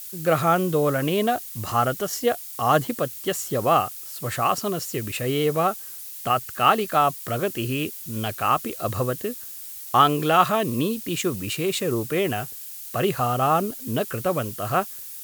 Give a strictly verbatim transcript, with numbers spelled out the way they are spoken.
सत्याग्रहान्दोलनेन भारतस्य आधिपत्यस्य वा स्वशासनस्य विषये वा तात्कालिका प्रगतिः न कापि अभवत्, आङ्ग्लाः नीतिषु विशेषरूपेण परिहारान् न कृतवन्तः,